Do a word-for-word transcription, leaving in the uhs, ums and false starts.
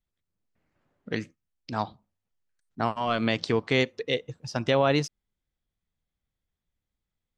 El, no, no, me equivoqué. Eh, Santiago Arias